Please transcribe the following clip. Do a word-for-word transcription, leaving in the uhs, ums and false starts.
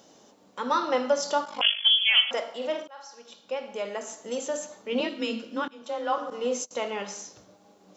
Among member stock that even clubs which get their leases renewed may not enjoy long lease tenures.